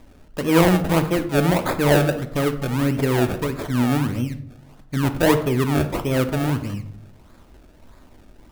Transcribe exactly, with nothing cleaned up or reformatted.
But the Roman Catholics were not sure that the Pope had no jurisdiction in England, and the Faithful would not scale to meet him.